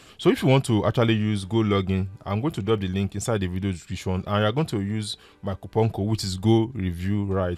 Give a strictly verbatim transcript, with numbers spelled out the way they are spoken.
So if you want to actually use Go Login, I'm going to drop the link inside the video description, and you're going to use my coupon code, which is Go Review Right.